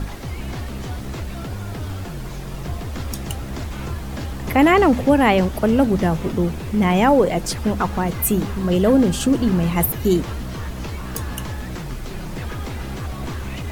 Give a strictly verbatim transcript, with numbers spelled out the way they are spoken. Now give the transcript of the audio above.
Ƙananan korayen ƙwallo guda huɗu na yawo a cikin akwati mai launin shuɗi mai haske.